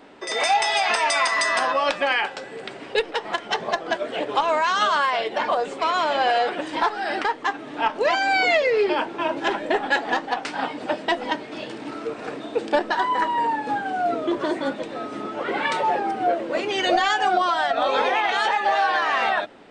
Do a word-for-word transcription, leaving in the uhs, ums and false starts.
How was that? All right, that was fun. Woo! We need another one. We need another one.